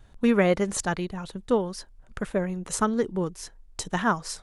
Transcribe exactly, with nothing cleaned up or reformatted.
We read and studied out of doors, preferring the sunlit woods to the house.